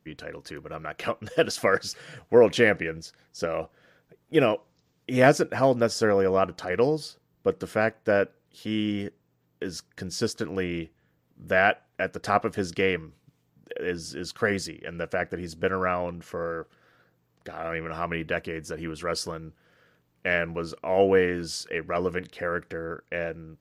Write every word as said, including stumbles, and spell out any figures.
be title two, but I'm not counting that as far as world champions. So, you know, he hasn't held necessarily a lot of titles, but the fact that he is consistently that at the top of his game is is crazy. And the fact that he's been around for, God, I don't even know how many decades that he was wrestling and was always a relevant character and